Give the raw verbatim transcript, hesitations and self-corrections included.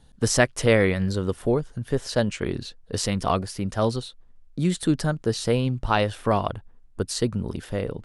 The sectarians of the fourth and fifth centuries, as Saint Augustine tells us, used to attempt the same pious fraud, but signally failed.